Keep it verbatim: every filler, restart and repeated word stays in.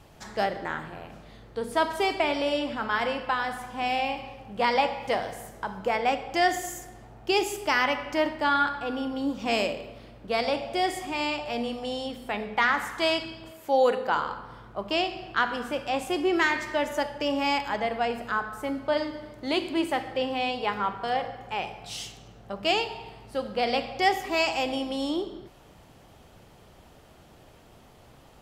करना है। तो सबसे पहले हमारे पास है गैलेक्टस। अब गैलेक्टस किस कैरेक्टर का एनिमी है? गैलेक्टस है एनिमी फैंटास्टिक फोर का। ओके, आप इसे ऐसे भी मैच कर सकते हैं, अदरवाइज आप सिंपल लिख भी सकते हैं यहाँ पर H। ओके, सो गैलेक्टस है एनिमी